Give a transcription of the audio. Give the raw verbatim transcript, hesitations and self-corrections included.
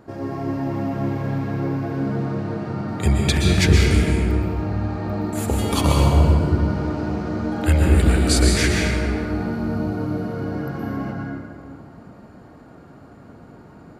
intentionally for calm and relaxation.